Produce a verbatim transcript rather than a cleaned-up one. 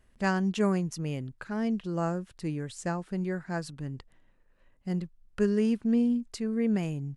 Don joins me in kind love to yourself and your husband, and believe me to remain